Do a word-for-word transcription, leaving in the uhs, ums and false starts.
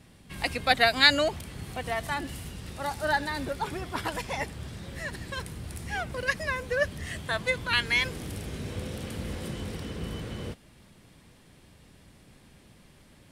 Lagi pada nganu, pada tan, orang nandur tapi panen. Orang nandur tapi panen.